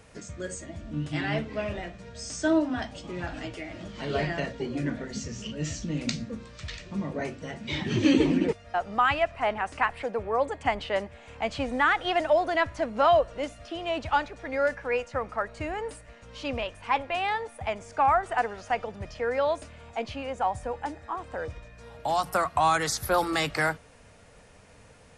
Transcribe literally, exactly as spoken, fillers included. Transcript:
Just listening. Mm-hmm. And I've learned that so much throughout my journey. I like yeah. that the universe is listening. I'm gonna write that down. uh, Maya Penn has captured the world's attention, and she's not even old enough to vote. This teenage entrepreneur creates her own cartoons. She makes headbands and scarves out of recycled materials, and she is also an author. Author, artist, filmmaker.